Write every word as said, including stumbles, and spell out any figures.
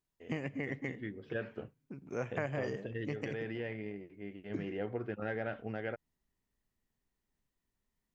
específico, ¿cierto? Entonces yo creería que, que- que me iría por tener una cara, una cara